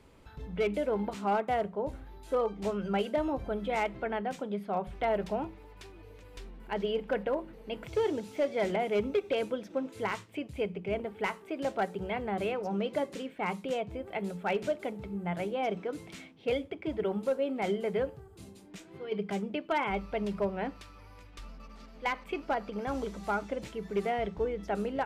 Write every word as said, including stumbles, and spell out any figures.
Bread ரொம்ப ஹார்டாக இருக்கும். ஸோ மைதா மாவு கொஞ்சம் ஆட் பண்ணால் தான் கொஞ்சம் சாஃப்டாக இருக்கும். அது இருக்கட்டும். நெக்ஸ்ட் ஒரு மிக்சர் ஜாரில் ரெண்டு டேபிள் ஸ்பூன் ஃப்ளாக்ஸ் சீட் சேர்த்துக்கிறேன். இந்த ஃப்ளாக்ஸ் சீடில் பார்த்தீங்கன்னா நிறைய omega three fatty acids and fibre content நிறையா இருக்குது. ஹெல்த்துக்கு இது ரொம்பவே நல்லது. ஸோ இது கண்டிப்பாக ஆட் பண்ணிக்கோங்க. ஃப்ளாக்ஸ் சீட் பார்த்தீங்கன்னா உங்களுக்கு பார்க்குறதுக்கு இப்படி தான் இருக்கும். இது தமிழில்